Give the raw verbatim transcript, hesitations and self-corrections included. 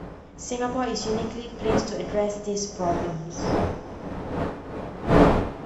Singapore is uniquely placed to address these problems.